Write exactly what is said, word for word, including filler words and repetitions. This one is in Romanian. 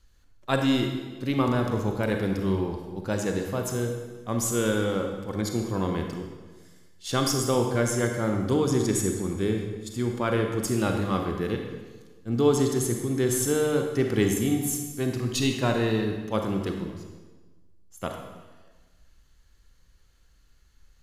Adi, prima mea provocare pentru ocazia de față, am să pornesc un cronometru și am să-ți dau ocazia ca în douăzeci de secunde, știu, pare puțin la prima vedere, în douăzeci de secunde să te prezinți pentru cei care poate nu te cunosc. Start!